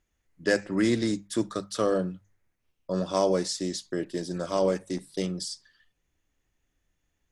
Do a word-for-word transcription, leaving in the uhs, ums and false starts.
that really took a turn on how I see spirit and how I see things